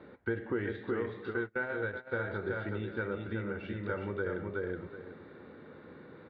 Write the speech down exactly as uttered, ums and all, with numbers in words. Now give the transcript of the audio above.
Per questo, Ferrara è stata definita la prima città moderna.